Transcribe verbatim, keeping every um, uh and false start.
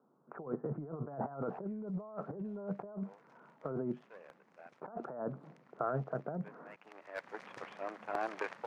choice. If you have a bad habit of hitting the bar, hitting the tab, or the trackpad, sorry, trackpad. Been making efforts for some time before.